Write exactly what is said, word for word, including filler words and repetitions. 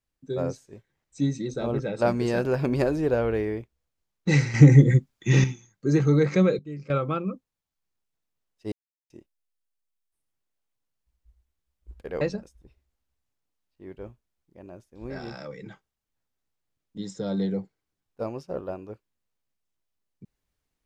Entonces, Parce. sí, sí, estaba No, pesada, la estaba mía, pesada. la mía sí era breve. Pues el juego del cama- del calamar, ¿no? Sí, sí, pero ¿Esa? ganaste. Sí, bro. Ganaste muy bien. Ah, bueno. Listo, Valero. Estamos hablando.